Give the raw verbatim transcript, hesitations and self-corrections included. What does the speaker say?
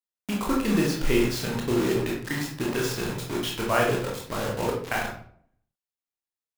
He quickened his pace until we had decreased the distance which divided us by a boat path.